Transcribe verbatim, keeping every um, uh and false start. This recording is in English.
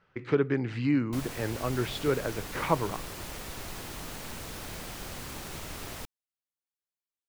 it could have been viewed and understood as a cover-up.